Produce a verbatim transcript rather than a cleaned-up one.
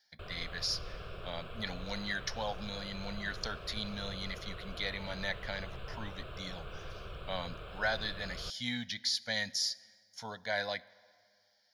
Davis. Um, you know, one year twelve million, one year thirteen million if you can get him on that kind of a prove it deal, um, rather than a huge expense for a guy like